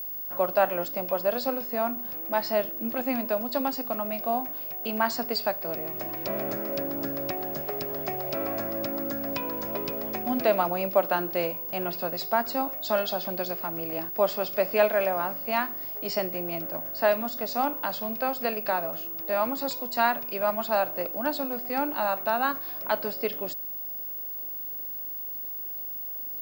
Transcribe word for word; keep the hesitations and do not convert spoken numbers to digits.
Acortar los tiempos de resolución va a ser un procedimiento mucho más económico y más satisfactorio. Un tema muy importante en nuestro despacho son los asuntos de familia, por su especial relevancia y sentimiento. Sabemos que son asuntos delicados. Te vamos a escuchar y vamos a darte una solución adaptada a tus circunstancias.